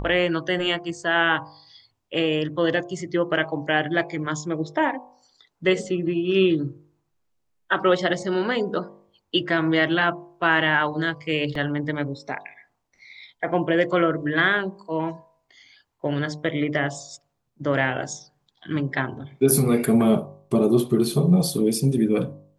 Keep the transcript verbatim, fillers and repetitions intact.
compré, no tenía quizá eh, el poder adquisitivo para comprar la que más me gustara, decidí aprovechar ese momento y cambiarla para una que realmente me gustara. La compré de color blanco, con unas perlitas doradas. Me encanta. ¿Es una cama para dos personas o es individual?